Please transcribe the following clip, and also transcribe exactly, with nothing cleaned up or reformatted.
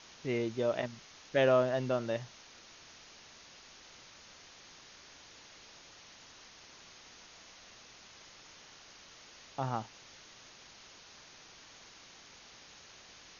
Sí, yo, en, pero ¿en dónde? Ajá.